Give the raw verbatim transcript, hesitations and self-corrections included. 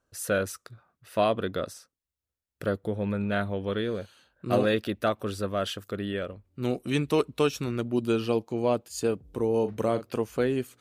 Сеск Фабрегас, про якого ми не говорили, ну, але який також завершив кар'єру. Ну, він то, точно не буде жалкуватися про брак трофеїв,